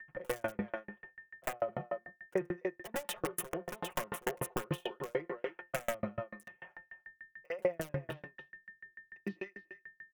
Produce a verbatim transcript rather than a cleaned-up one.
And um, it, it, and that's hurtful. That's harmful, of course, right? right? Um, and